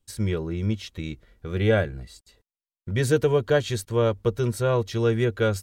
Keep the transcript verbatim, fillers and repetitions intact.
смелые мечты в реальность. Без этого качества потенциал человека